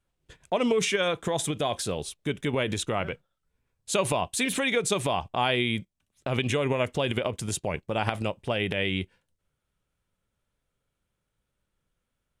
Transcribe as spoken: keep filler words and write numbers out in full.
Onimusha crossed with Dark Souls. Good, good way to describe it. So far. Seems pretty good so far. I have enjoyed what I've played of it up to this point, but I have not played a